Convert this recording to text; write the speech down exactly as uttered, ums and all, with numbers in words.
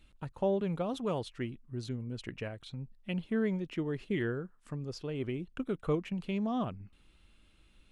"I called in Goswell Street," resumed Mister Jackson, "and hearing that you were here from the slavey, took a coach and came on."